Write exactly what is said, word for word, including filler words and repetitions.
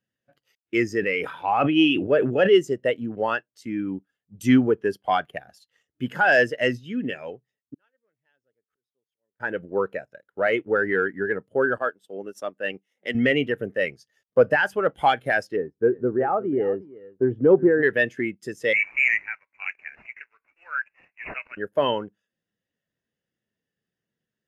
Is it a hobby? What What is it that you want to do with this podcast? Because as you know, not everyone has like a kind of work ethic, right? Where you're you're going to pour your heart and soul into something and many different things. But that's what a podcast is. The, the reality, the reality is, is there's no barrier of entry to say, hey, I have a podcast. You can record yourself on your phone.